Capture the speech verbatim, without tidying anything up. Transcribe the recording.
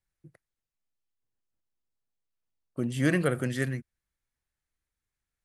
كونجيورنج ولا كونجيرنج؟